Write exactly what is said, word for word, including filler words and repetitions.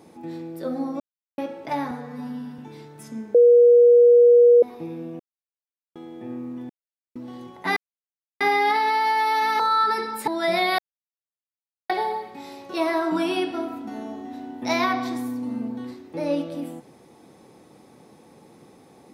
Don't worry about me tonight. I wanna tell where, yeah, we both know that just won't make you